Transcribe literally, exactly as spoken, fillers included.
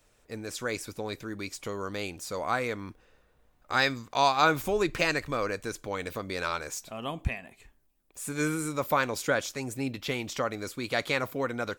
in this race with only three weeks to remain. So I am, I'm, uh, I'm fully panic mode at this point, if I'm being honest. Oh, don't panic. So this is the final stretch. Things need to change starting this week. I can't afford another